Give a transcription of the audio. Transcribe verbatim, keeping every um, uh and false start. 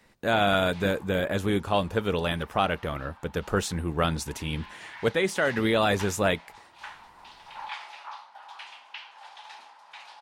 uh, the the as we would call in Pivotal Land, the product owner, but the person who runs the team, what they started to realize is like